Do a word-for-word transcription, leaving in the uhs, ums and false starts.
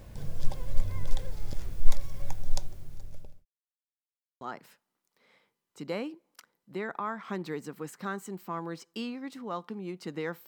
Life. Today, there are hundreds of Wisconsin farmers eager to welcome you to their